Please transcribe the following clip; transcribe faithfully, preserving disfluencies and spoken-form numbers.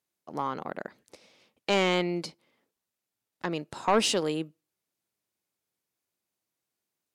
Law and Order. And, I mean, partially